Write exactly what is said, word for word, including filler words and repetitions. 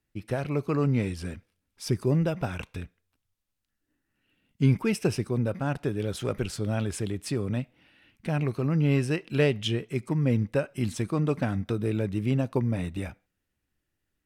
di Carlo Colognese, seconda parte. In questa seconda parte della sua personale selezione, Carlo Colognese legge e commenta il secondo canto della Divina Commedia.